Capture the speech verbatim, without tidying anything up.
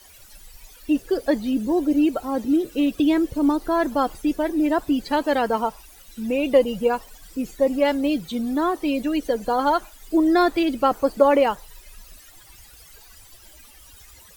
इक अजीबो-गरीब आदमी एटीएम थमां घर बापसी पर मेरा पीछा करा दा हा। में डरी गेआ, इस करियै में जिन्ना तेज होई सकदा हा उन्ना तेज बापस दौड़ेआ।